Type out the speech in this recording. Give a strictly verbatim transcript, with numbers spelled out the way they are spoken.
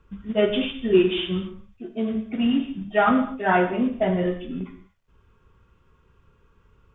legislation to increase drunk driving penalties.